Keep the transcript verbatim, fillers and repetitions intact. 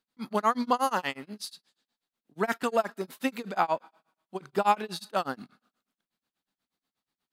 when our minds recollect and think about what God has done,